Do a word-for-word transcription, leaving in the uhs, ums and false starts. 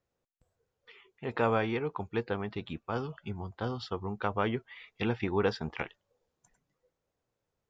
El caballero completamente equipado y montado sobre un caballo es la figura central.